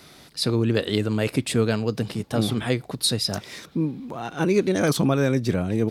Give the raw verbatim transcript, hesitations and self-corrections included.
isagoo waliba ciidamada ay ka joogaan wadankii taas maxay ku tusaysaa aniga dhinaca Soomaalida la jira aniga